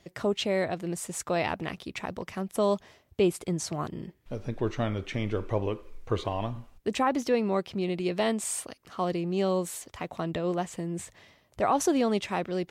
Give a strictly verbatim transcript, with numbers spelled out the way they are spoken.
co-chair of the Missisquoi Abenaki Tribal Council based in Swanton. I think we're trying to change our public persona. The tribe is doing more community events like holiday meals, taekwondo lessons. They're also the only tribe really